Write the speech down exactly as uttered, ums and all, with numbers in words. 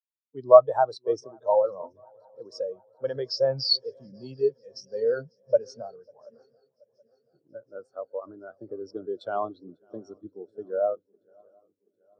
we'd love to have a space that we call our own. And we say, when it makes sense, if you need it, it's there, but it's not a requirement. That, that's helpful. I mean, I think it is going to be a challenge and things that people will figure out.